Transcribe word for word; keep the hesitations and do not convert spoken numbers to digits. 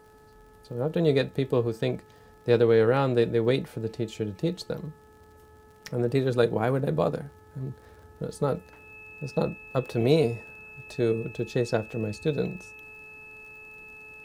So often you get people who think the other way around, they, they wait for the teacher to teach them. And the teacher's like, why would I bother? And it's not it's not up to me to, to chase after my students.